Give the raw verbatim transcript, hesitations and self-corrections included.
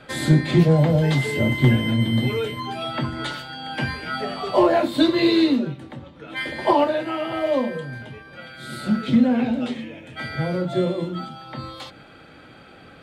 好きな酒おやすみ俺の好きな彼女